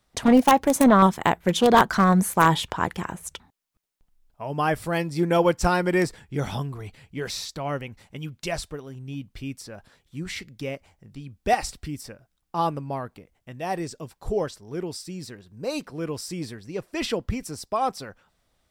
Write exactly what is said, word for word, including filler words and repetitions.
twenty-five percent off at ritual.com slash podcast. Oh, my friends, you know what time it is. You're hungry, you're starving, and you desperately need pizza. You should get the best pizza on the market, and that is, of course, Little Caesars. Make Little Caesars the official pizza sponsor